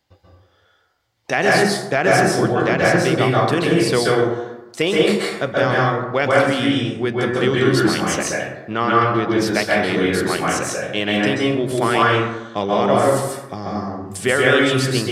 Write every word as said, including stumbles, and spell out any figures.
That is, that is important. That is a big opportunity. So think about Web three with the builder's mindset, not with the speculator's mindset. And I think we'll find a lot of um, very interesting